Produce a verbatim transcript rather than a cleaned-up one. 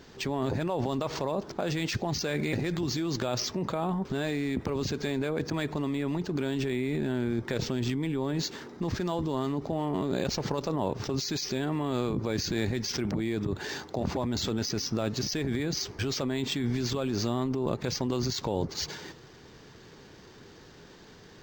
Renovando a frota, a gente consegue reduzir os gastos com o carro, né? E para você ter uma ideia, vai ter uma economia muito grande aí, né? Questões de milhões no final do ano com essa frota nova. Todo o sistema vai ser redistribuído conforme a sua necessidade de serviço, justamente visualizando a questão das escoltas.